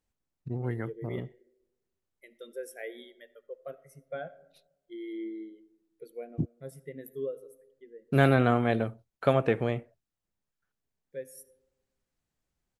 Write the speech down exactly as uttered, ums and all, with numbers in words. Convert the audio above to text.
Uy, donde yo vivía. ajá. Entonces ahí me tocó participar y pues bueno, no sé si tienes dudas hasta aquí de, No, no, no, Melo. ¿Cómo te fue? pues